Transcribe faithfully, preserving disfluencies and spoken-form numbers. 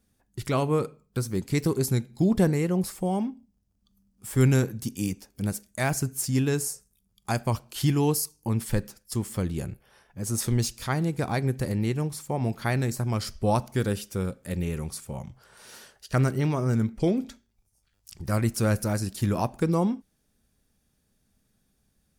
Ich glaube, deswegen, Keto ist eine gute Ernährungsform für eine Diät, wenn das erste Ziel ist, einfach Kilos und Fett zu verlieren. Es ist für mich keine geeignete Ernährungsform und keine, ich sag mal, sportgerechte Ernährungsform. Ich kam dann irgendwann an einem Punkt, da hatte ich zuerst dreißig Kilo abgenommen